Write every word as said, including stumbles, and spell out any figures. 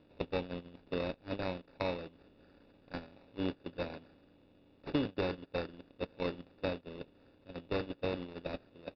performing the unknown college uh, he began two dirty thirties before each surgery, and a dirty thirty was actually a